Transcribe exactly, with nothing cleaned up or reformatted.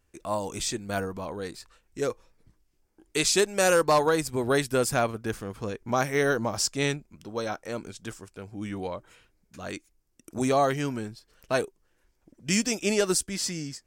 oh, it shouldn't matter about race. Yo, it shouldn't matter about race, but race does have a different play. My hair, my skin, the way I am is different than who you are. Like, we are humans. Like, do you think any other species